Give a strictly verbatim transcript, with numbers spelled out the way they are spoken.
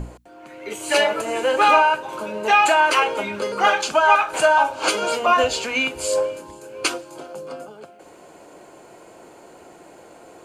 It's seven o'clock on the dot. I'm in my drop top, in the streets.